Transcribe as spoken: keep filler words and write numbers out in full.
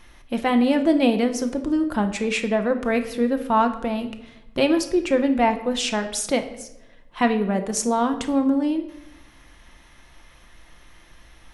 If any of the natives of the Blue Country should ever break through the fog bank, they must be driven back with sharp sticks. Have you read this law, Tourmaline?